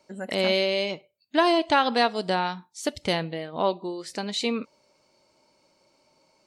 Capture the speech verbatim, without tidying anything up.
לא הייתה הרבה עבודה, ספטמבר, אוגוסט, אנשים